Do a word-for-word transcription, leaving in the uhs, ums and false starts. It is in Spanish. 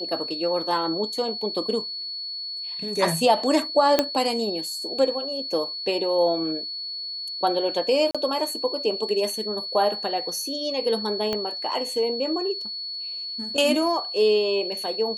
porque yo bordaba mucho en punto cruz. Ya. Hacía puras cuadros para niños, súper bonitos, pero mm, cuando lo traté de retomar hace poco tiempo, quería hacer unos cuadros para la cocina, que los mandáis a enmarcar y se ven bien bonitos. Ujú. Pero eh, me falló un